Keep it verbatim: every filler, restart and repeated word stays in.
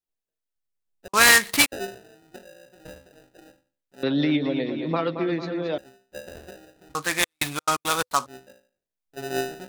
ঠিক মানে ভারতীয় হিসেবে থেকে